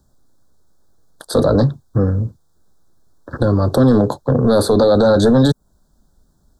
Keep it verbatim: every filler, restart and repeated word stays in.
そうだね。うん。だからまあ、とにもかくにも、だからそう、だから、だから自分自